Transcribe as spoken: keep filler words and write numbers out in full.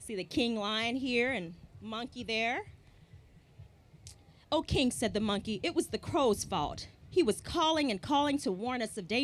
See the king lion here and monkey there. "O king," said the monkey, "it was the crow's fault. He was calling and calling to warn us of danger.